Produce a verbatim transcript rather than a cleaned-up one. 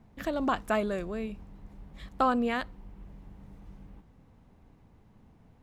ใครลำบากใจเลยเว้ยตอนเนี้ย